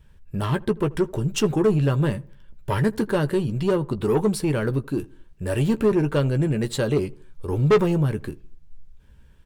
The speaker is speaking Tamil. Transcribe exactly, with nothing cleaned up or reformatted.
நாட்டுப்பற்று கொஞ்சம் கூட இல்லாம பணத்துக்காக இந்தியாவுக்கு துரோகம் செய்யற அளவுக்கு நறைய பேர் இருக்காங்கன்னு நினைச்சாலே ரொம்ப பயமா இருக்கு.